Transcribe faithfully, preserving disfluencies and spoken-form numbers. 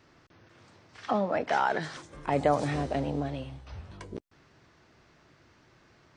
Oh my God, I don't have any money.